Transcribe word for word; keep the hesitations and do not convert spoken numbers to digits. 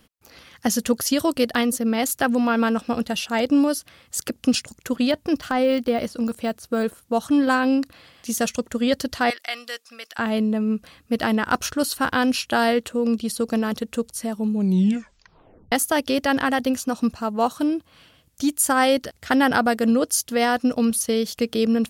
Also Tuxiro geht ein Semester, wo man mal nochmal unterscheiden muss. Es gibt einen strukturierten Teil, der ist ungefähr zwölf Wochen lang. Dieser strukturierte Teil endet mit einem mit einer Abschlussveranstaltung, die sogenannte Tuk-Zeremonie. Das Semester geht dann allerdings noch ein paar Wochen. Die Zeit kann dann aber genutzt werden, um sich gegebenenfalls